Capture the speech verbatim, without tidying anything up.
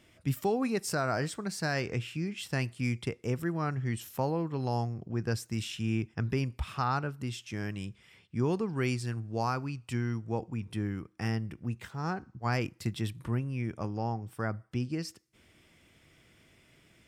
Before we get started, I just want to say a huge thank you to everyone who's followed along with us this year and been part of this journey. You're the reason why we do what we do, and we can't wait to just bring you along for our biggest